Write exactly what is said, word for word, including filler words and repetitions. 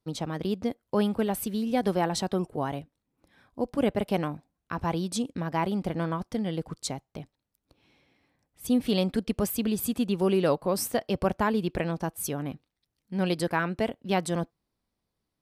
a Madrid o in quella Siviglia dove ha lasciato il cuore. Oppure, perché no, a Parigi, magari in treno notte nelle cuccette. Si infila in tutti i possibili siti di voli low cost e portali di prenotazione. Noleggio camper, viaggio notturno,